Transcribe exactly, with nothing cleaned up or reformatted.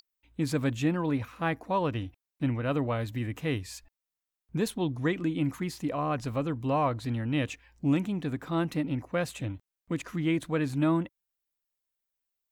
is of a generally high quality than would otherwise be the case. This will greatly increase the odds of other blogs in your niche linking to the content in question, which creates what is known